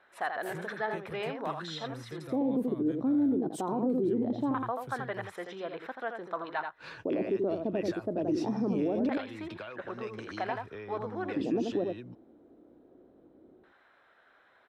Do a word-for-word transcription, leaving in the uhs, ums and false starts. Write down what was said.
ساعة استخدام كريم واقي الشمس يساعدك بالوقاية من التعرض للأشعة فوقا بنفسجية لفترة طويلة، والتي تعتبر السبب الأهم والرئيسي لحدوث الكلف وظهور الشمس.